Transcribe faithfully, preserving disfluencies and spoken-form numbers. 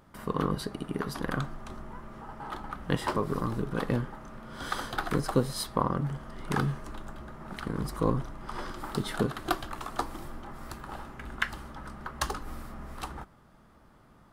for almost years now. Actually, probably longer, but yeah. Let's go to spawn here. And let's go which way.